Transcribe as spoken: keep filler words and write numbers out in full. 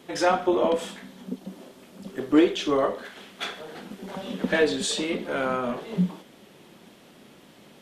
Example of a bridge work. As you see, uh,